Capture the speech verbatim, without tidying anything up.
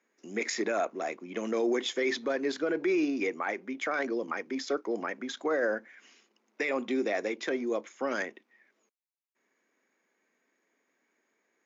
mix it up. Like, you don't know which face button is going to be. It might be triangle, it might be circle, it might be square. They don't do that. They tell you up front,